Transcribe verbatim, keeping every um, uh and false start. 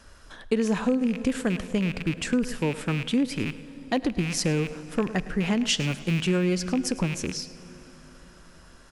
It is a wholly different thing to be truthful from duty, and to be so from apprehension of injurious consequences.